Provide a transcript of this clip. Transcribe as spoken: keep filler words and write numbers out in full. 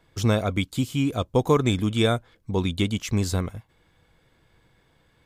Možné, aby tichí a pokorní ľudia boli dedičmi zeme.